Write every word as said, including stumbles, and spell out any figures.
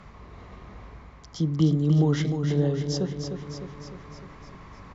Тебе не может нравиться?